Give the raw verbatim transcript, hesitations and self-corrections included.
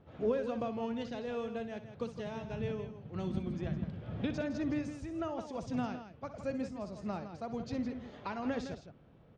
Uwezo ambao umeonyesha leo ndani ya kikosi cha Yanga leo unauzungumziaje? Dita Nchimbi sina wasiwasi naye. Mpaka sasa hivi sina wasiwasi naye kwa sababu Nchimbi anaonesha